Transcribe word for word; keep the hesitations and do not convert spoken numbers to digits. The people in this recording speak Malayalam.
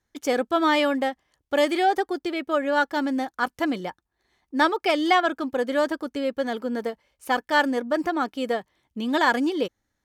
ചെറുപ്പമായോണ്ട് പ്രതിരോധ കുത്തിവയ്പ്പ് ഒഴിവാക്കാമെന്ന് അർത്ഥമില്ല. നമുക്കെല്ലാവർക്കും പ്രതിരോധ കുത്തിവയ്പ്പ് നൽകുന്നത് സർക്കാർ നിർബന്ധമാക്കീത് നിങ്ങൾ അറിഞ്ഞില്ലേ?